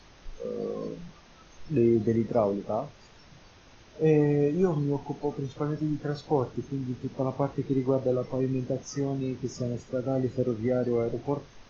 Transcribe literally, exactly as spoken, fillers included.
uh, dell'idraulica, e io mi occupo principalmente di trasporti, quindi tutta la parte che riguarda la pavimentazione, che siano stradali, ferroviarie o aeroportuali,